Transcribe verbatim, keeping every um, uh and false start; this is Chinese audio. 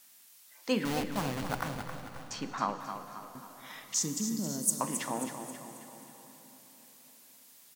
例如画了个爱气泡，水中的草履虫